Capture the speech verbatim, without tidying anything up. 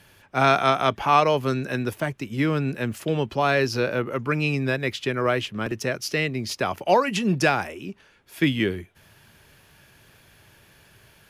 uh, are part of, and, and the fact that you and, and former players are, are bringing in that next generation, mate. It's outstanding stuff. Origin Day for you.